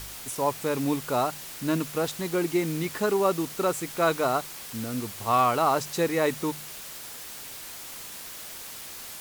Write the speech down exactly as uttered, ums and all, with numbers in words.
Software ಮೂಲ್ಕ ನನ್ ಪ್ರಶ್ನೆಗಳ್ಗೆ ನಿಖರ್ವಾದ್ ಉತ್ರ ಸಿಕ್ಕಾಗ ನಂಗ್ ಭಾಳ ಆಶ್ಚರ್ಯ ಆಯ್ತು.